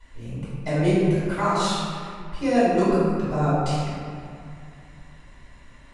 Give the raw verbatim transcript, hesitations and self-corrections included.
Amid the crush, Pierre looked about him.